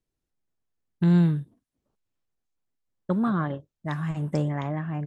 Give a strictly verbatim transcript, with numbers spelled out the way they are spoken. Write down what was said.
Ừ, đúng rồi, là hoàn tiền lại là hoàn